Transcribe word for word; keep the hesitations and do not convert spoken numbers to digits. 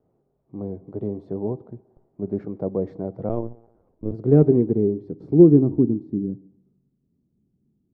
Мы греемся водкой, мы дышим табачной отравой, мы взглядами греемся, в слове находим себя.